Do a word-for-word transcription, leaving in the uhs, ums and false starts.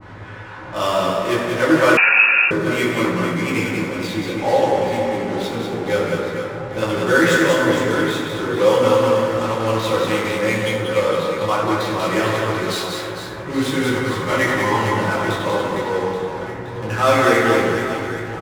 Uh, if, if everybody you want to be meeting and sees all of these people together, now they're very strong leaders, they're well known. I don't want to start naming names because I might look somebody else with this. Who's who's who's running along and how he's talking people and how you're able to